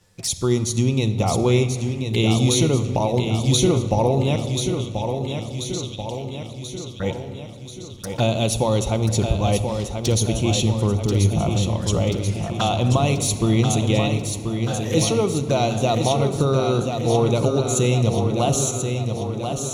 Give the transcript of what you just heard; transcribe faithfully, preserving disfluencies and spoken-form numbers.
experience doing it that way, and you sort of bottle, you sort of bottleneck, you sort of bottleneck, you sort of bottleneck, you sort of right. Uh, as far as having to provide justification for thirty-five dollars, right? Uh, in my experience, again, experience, it's sort of that that moniker or that old saying of less, saying of less.